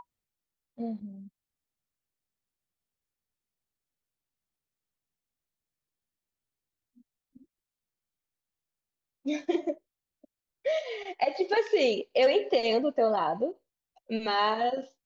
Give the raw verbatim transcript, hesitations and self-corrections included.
Uhum. É tipo assim, eu entendo o teu lado, mas